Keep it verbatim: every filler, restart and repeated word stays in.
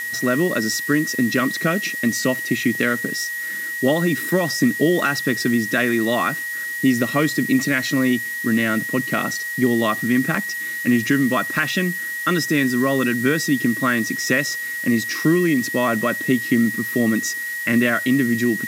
level as a sprints and jumps coach and soft tissue therapist. While he froths in all aspects of his daily life, he's the host of internationally renowned podcast, Your Life of Impact, and is driven by passion, understands the role that adversity can play in success, and is truly inspired by peak human performance and our individual potential.